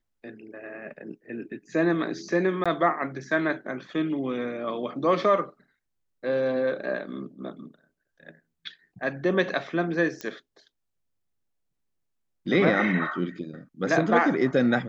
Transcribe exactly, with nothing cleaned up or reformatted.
ال- ال- ال- السينما السينما بعد سنة ألفين وحداشر آه، آه، م- قدمت أفلام زي الزفت. ليه يا تمام. عم بتقول كده؟ بس لا انت فاكر بعد ايه تاني